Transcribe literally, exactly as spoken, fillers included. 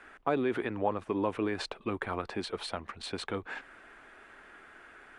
I live in one of the loveliest localities of San Francisco,